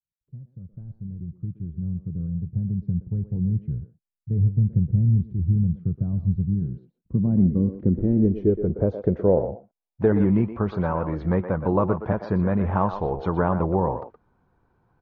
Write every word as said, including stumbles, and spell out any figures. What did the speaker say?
Cats are fascinating creatures known for their independence and playful nature. They have been companions to humans for thousands of years, providing both companionship and pest control. Their unique personalities make them beloved pets in many households around the world.